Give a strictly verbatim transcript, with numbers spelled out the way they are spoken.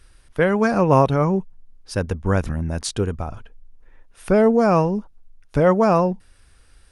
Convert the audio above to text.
"Farewell, Otto," said the brethren that stood about. "Farewell, farewell."